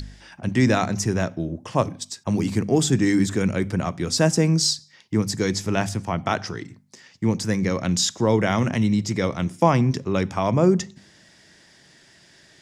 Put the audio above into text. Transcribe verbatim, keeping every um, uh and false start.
and do that until they're all closed. And what you can also do is go and open up your settings. You want to go to the left and find battery. You want to then go and scroll down, and you need to go and find low power mode.